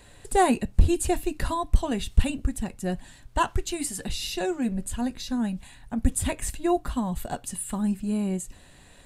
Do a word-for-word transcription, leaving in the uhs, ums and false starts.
Today, a P T F E car polish paint protector that produces a showroom metallic shine and protects for your car for up to five years.